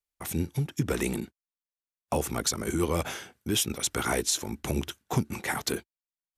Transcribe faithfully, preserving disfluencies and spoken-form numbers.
und Überlingen. Aufmerksame Hörer wissen das bereits vom Punkt Kundenkarte.